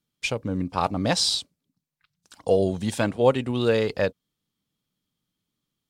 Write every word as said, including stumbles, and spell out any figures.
workshop med min partner Mads, og vi fandt hurtigt ud af, at